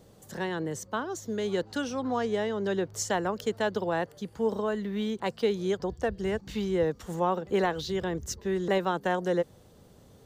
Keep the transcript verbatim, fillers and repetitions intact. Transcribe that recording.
restreint en espace, mais il y a toujours moyen. On a le petit salon qui est à droite, qui pourra, lui, accueillir d'autres tablettes, puis euh, pouvoir élargir un petit peu l'inventaire de la